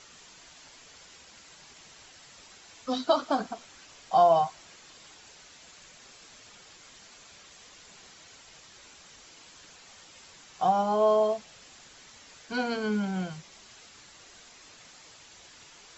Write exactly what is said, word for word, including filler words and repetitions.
어, 어, 음,